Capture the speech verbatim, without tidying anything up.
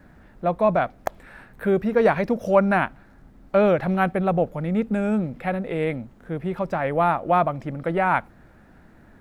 แล้วก็แบบคือพี่ก็อยากให้ทุกคนน่ะเออทำงานเป็นระบบกว่านี้นิดนึงแค่นั้นเองคือพี่เข้าใจว่าว่าบางทีมันก็ยาก